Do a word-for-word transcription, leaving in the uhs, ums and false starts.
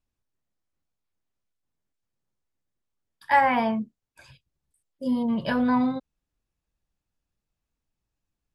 É, sim, eu não.